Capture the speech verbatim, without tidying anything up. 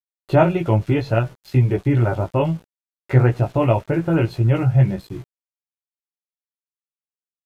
Charlie confiesa, sin decir la razón, que rechazó la oferta del señor Hennessy.